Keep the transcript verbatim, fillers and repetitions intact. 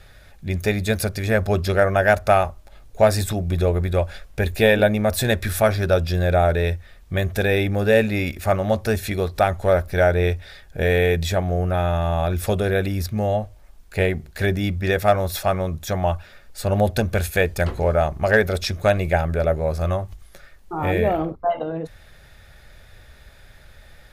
l'intelligenza artificiale può giocare una carta quasi subito, capito? Perché l'animazione è più facile da generare, mentre i modelli fanno molta difficoltà ancora a creare, eh, diciamo, una, il fotorealismo che è credibile, fanno, fanno, insomma, sono molto imperfetti ancora. Magari tra cinque anni cambia la cosa, no? No, io Eh, non credo che